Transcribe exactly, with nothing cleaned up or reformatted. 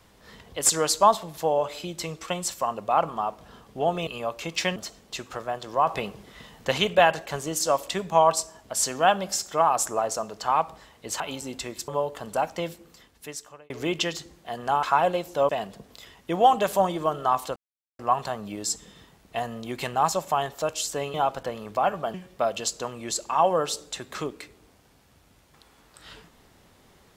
It's responsible for heating prints from the bottom up, warming in your kitchen to prevent rotting. The heat bed consists of two parts. A ceramic glass lies on the top. It's easy to expose, conductive, physically rigid, and not highly thermal. It won't deform even after long time use. And you can also find such thing up the environment, but just don't use hours to cook.